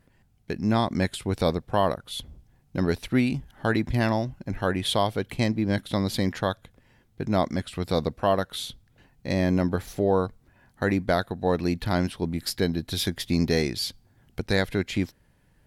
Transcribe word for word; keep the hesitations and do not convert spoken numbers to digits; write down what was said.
but not mixed with other products. Number three, Hardie panel and Hardie soffit can be mixed on the same truck, but not mixed with other products. And number four, Hardie backer board lead times will be extended to sixteen days, but they have to achieve